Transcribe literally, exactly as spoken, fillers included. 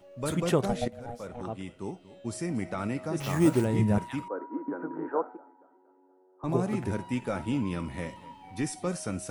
बर्बरता शिखर पर होगी तो उसे मिटाने का साहस भी धरती पर ही जन्म लेगा। हमारी धरती का ही नियम है जिस पर संसार